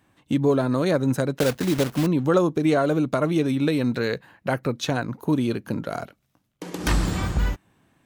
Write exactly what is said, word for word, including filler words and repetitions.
Ebola நோய் அதன் சரித்திரத்தில் இதற்கு முன் இவ்வளவு பெரிய அளவில் பரவியது இல்லை என்று டாக்டர் சான் கூறியிருக்கின்றார்.